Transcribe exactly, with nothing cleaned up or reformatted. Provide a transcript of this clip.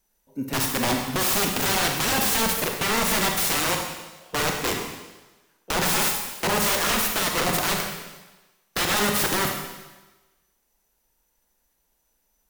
Testament, was sie wirtschaft unserer Zeit heute. Und es ist unsere Aufgabe, uns auch daran zu